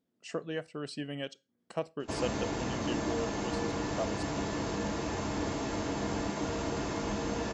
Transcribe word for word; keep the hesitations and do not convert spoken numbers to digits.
Shortly after receiving it, Cuthbert said that winning the award was his proudest moment.